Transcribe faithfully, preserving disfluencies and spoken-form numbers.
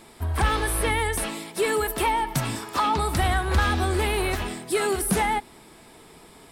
Promises you have kept, all of them I believe you've said.